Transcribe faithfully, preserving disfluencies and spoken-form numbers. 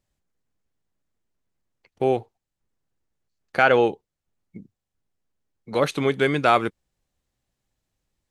Pô, cara, eu gosto muito do M W.